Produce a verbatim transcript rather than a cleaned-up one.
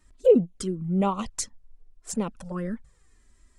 "You do not," snapped the lawyer.